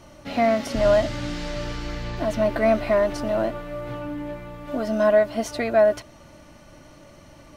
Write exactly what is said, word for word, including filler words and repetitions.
Parents knew it, as my grandparents knew it. It was a matter of history by the time